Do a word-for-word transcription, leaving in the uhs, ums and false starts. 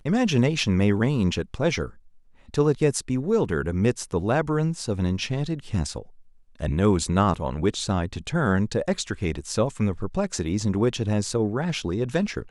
Imagination may range at pleasure, till it gets bewildered amidst the labyrinths of an enchanted castle, and knows not on which side to turn to extricate itself from the perplexities into which it has so rashly adventured.